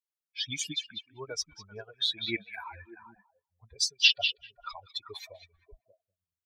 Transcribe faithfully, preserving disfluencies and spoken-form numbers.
Schließlich blieb nur das primäre Xylen erhalten und es entstand eine krautige Form.